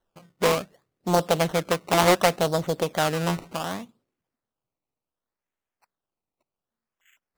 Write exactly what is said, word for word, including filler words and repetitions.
で、思った場所とか良かった場所とかありますか？